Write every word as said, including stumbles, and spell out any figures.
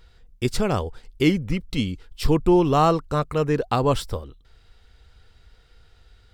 এছাড়াও এই দ্বীপটি ছোট লাল কাঁকড়াদের আবাসস্থল।